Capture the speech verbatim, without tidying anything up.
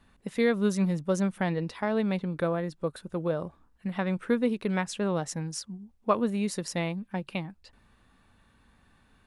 The fear of losing his bosom friend entirely made him go at his books with a will, and having proved that he could master the lessons, what was the use of saying, "I can't"?